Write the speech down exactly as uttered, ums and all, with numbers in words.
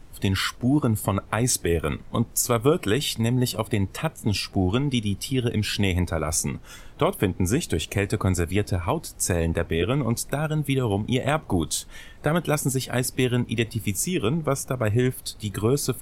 auf den Spuren von Eisbären. Und zwar wörtlich, nämlich auf den Tatzenspuren, die die Tiere im Schnee hinterlassen. Dort finden sich durch Kälte konservierte Hautzellen der Bären und darin wiederum ihr Erbgut. Damit lassen sich Eisbären identifizieren, was dabei hilft, die Größe